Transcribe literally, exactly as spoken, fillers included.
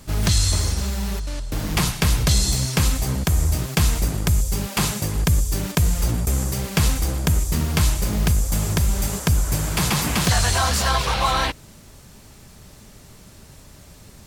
Lebanon's number one.